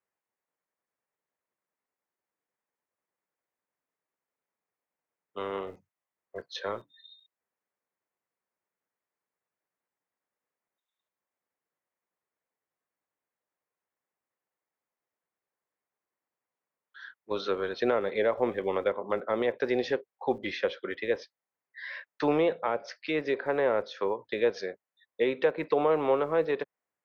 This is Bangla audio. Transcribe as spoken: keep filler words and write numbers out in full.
হুম, আচ্ছা। বুঝতে পেরেছি। না, না এরকম ভেবো না। দেখো মানে আমি একটা জিনিসে খুব বিশ্বাস করি, ঠিক আছে? তুমি আজকে যেখানে আছো, ঠিক আছে? এইটা কি তোমার মনে হয় যে এটা